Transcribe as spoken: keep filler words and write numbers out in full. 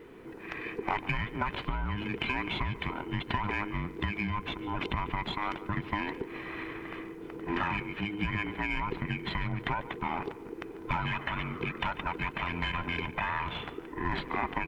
Okay, next thing is you can't shoot it. You still have it. Do you have some more stuff outside for the phone? Yeah, if you need anything else, we can say we talked about. I'm not going to talk about the time that I made a pass. Stop it.